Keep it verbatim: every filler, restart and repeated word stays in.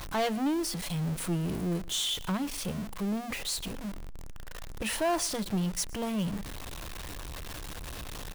I have news of him for you which I think will interest you. But first let me explain.